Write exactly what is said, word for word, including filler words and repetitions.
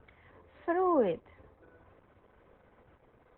fruit